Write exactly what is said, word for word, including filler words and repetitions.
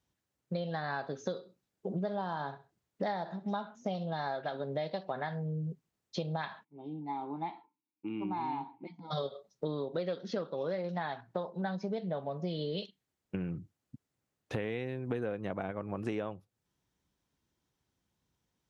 Nên là thực sự cũng rất là rất là thắc mắc xem là dạo gần đây các quán ăn trên mạng nó như nào luôn ấy. Nhưng Ừm mà hứm. bây giờ ừ, bây giờ cũng chiều tối rồi đây này, tôi cũng đang chưa biết nấu món gì ấy. Ừm. Thế bây giờ nhà bà còn món gì không?